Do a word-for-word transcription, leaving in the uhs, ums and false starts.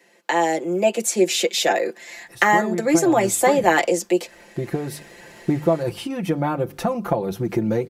a negative shit show. It's and the reason why I say that is because... Because we've got a huge amount of tone colors we can make